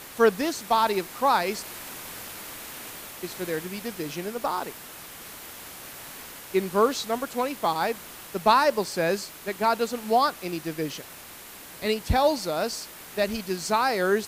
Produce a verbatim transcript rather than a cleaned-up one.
for this body of Christ is for there to be division in the body. In verse number twenty-five, the Bible says that God doesn't want any division. And he tells us that he desires